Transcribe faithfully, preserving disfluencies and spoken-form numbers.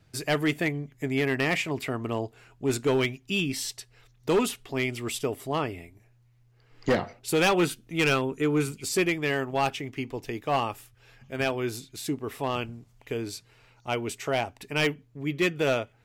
Everything in the international terminal was going east. Those planes were still flying. Yeah. So that was, you know, it was sitting there and watching people take off, and that was super fun because I was trapped. And I we did the